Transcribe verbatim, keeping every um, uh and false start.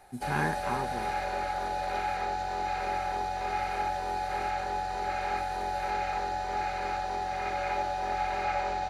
Entire album.